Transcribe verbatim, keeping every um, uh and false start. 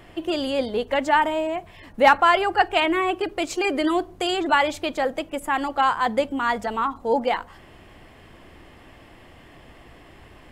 के लिए लेकर जा रहे हैं। व्यापारियों का कहना है कि पिछले दिनों तेज बारिश के चलते किसानों का अधिक माल जमा हो गया।